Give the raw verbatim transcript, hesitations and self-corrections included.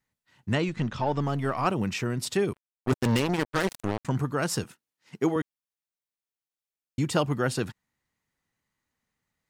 Now you can call them on your auto insurance too with the Name Your Price tool from Progressive. It works. You tell Progressive